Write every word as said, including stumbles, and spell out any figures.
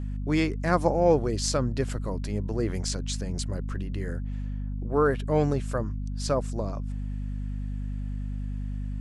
We have always some difficulty in believing such things, my pretty dear, were it only from self-love.